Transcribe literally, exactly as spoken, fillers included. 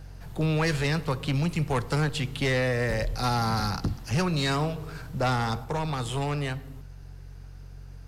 com um evento aqui muito importante, que é a reunião da Pro Amazônia